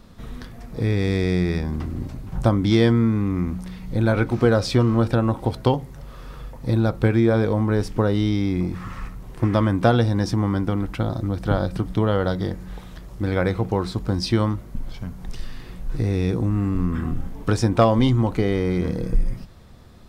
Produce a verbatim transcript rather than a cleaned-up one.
Eh, también en la recuperación nuestra nos costó, en la pérdida de hombres por ahí fundamentales en ese momento en nuestra, nuestra estructura, ¿verdad? Que Melgarejo por suspensión, sí. eh, un presentado mismo que